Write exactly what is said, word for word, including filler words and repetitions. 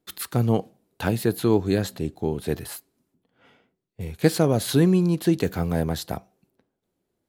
ふつかの大切を増やしていこうぜです。えー、今朝は睡眠について考えました。